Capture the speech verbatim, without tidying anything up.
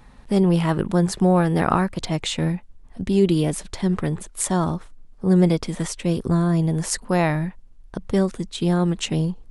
Then we have it once more in their architecture, a beauty as of temperance itself, limited to the straight line and the square, a built geometry,